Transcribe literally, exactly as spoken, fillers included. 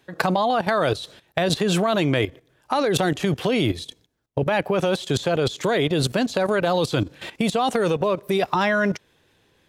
Kamala Harris as his running mate. Others aren't too pleased. Well, back with us to set us straight is Vince Everett Ellison. He's author of the book, The Iron